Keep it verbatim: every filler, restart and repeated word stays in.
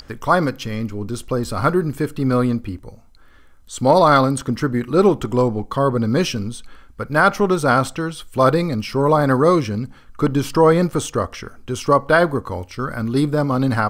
that climate change will displace one hundred fifty million people. Small islands contribute little to global carbon emissions, but natural disasters, flooding, and shoreline erosion could destroy infrastructure, disrupt agriculture, and leave them uninhabitable.